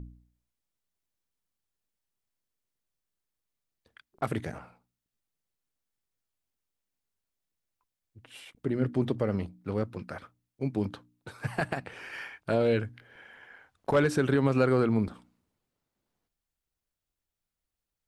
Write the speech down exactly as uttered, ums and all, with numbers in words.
África. Primer punto para mí, lo voy a apuntar. Un punto. A ver, ¿cuál es el río más largo del mundo?